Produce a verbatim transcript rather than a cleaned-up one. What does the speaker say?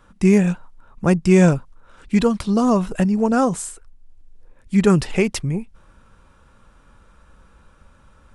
Dear, my dear, you don't love anyone else. You don't hate me.